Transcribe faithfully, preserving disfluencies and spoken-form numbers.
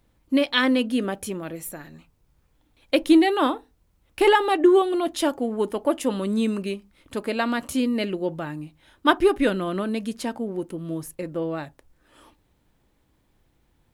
ne ane gima timore sani. E kindeno, kela maduong' nochako wuotho kochomo nyimgi, to kela matin ne luwo bang'e. Mapiyo piyo nono ne gichako wuotho mos e dho wath.